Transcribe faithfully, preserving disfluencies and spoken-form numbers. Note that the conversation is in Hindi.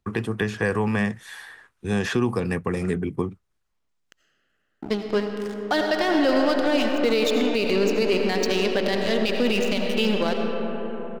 छोटे छोटे शहरों में अ, शुरू करने पड़ेंगे बिल्कुल। बिल्कुल। और पता है हम लोगों को थोड़ा इंस्पिरेशनल वीडियोस भी देखना चाहिए, पता नहीं, और मेरे को रिसेंटली हुआ